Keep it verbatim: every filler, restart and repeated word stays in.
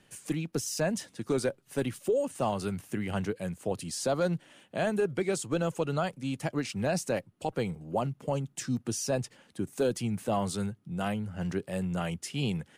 three percent to close at thirty-four thousand three hundred forty-seven. And the biggest winner for the night, the tech-rich Nasdaq, popping one point two percent to thirteen thousand nine hundred nineteen.